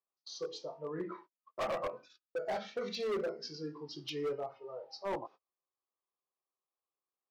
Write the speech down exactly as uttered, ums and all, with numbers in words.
such that they're equal. The f of g of x is equal to g of f of x. Oh my.